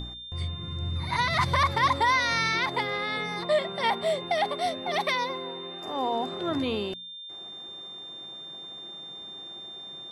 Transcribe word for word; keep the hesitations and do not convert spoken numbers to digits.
Oh, honey.